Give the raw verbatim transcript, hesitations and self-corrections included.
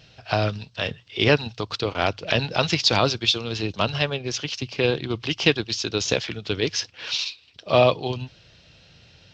ähm, ein Ehrendoktorat an, an sich zu Hause bist, der Universität Mannheim, wenn ich das richtig äh, überblicke. Du bist ja da sehr viel unterwegs. Äh, und